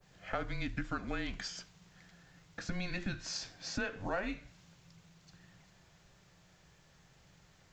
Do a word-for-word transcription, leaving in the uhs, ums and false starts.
having it different lengths. Because, I mean, if it's set right,